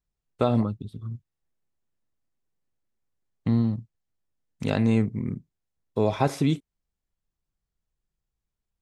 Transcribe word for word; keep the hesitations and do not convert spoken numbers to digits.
فاهمك يا صاحبي. امم. يعني هو حس بيك.